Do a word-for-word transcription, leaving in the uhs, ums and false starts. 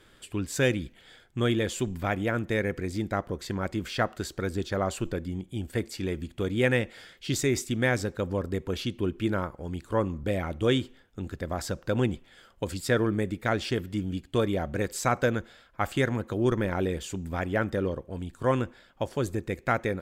Restul țării. Noile subvariante reprezintă aproximativ șaptesprezece la sută din infecțiile victoriene și se estimează că vor depăși tulpina Omicron B A doi în câteva săptămâni. Ofițerul medical șef din Victoria, Brett Sutton, afirmă că urme ale subvariantelor Omicron au fost detectate în